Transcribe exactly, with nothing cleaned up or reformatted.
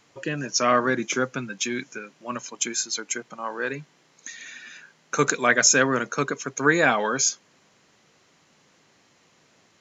It's already dripping. The ju the wonderful juices are dripping already. Cook it, like I said, we're going to cook it for three hours.